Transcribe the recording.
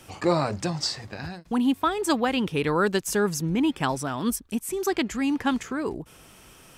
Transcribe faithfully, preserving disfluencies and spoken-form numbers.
God, don't say that. When he finds a wedding caterer that serves mini calzones, it seems like a dream come true.